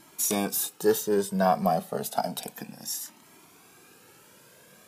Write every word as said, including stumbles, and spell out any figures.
since this is not my first time taking this.